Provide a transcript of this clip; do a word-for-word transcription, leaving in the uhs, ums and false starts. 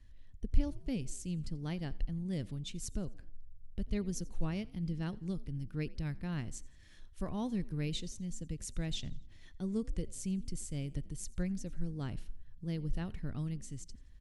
The pale face seemed to light up and live when she spoke, but there was a quiet and devout look in the great dark eyes, for all their graciousness of expression, a look that seemed to say that the springs of her life lay without her own existence.